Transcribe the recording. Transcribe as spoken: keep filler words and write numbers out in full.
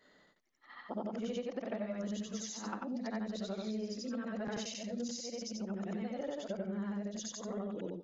El projecte preveu desbrossar un tram de rodalies i una baixa d'uns setze quilòmetres per una àrea d'escorregut.